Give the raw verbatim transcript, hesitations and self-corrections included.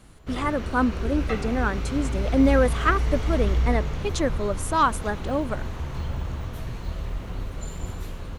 We had a plum pudding for dinner on Tuesday, and there was half the pudding and a pitcher full of sauce left over.